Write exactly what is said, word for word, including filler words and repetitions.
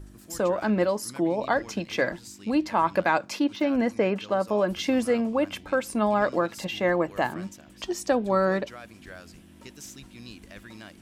So a middle school art teacher. We talk about teaching this age level and choosing which personal artwork to share with them. Just a word